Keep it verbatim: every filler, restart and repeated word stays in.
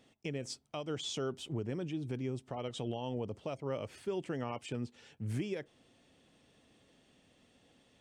in its other S E R Ps with images, videos, products, along with a plethora of filtering options via